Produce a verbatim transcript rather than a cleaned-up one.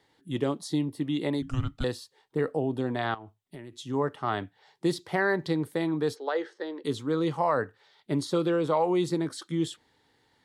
You don't seem to be any good at this. They're older now, and it's your time. This parenting thing, this life thing is really hard. And so there is always an excuse.